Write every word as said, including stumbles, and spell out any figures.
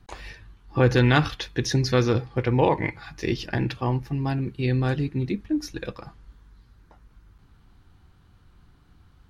Heute Nacht beziehungsweise heute Morgen hatte ich einen Traum von meinem ehemaligen Lieblingslehrer.